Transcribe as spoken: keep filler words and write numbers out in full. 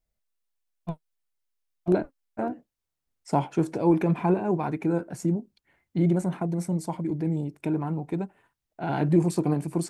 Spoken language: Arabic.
حلقة. صح، شفت اول كام حلقة وبعد كده اسيبه. يجي مثلا حد مثلا صاحبي قدامي يتكلم عنه وكده، آه، اديله فرصة كمان، في فرصة